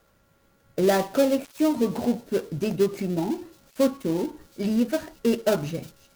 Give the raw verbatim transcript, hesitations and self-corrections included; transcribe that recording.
La collection regroupe des documents, photos, livres et objets.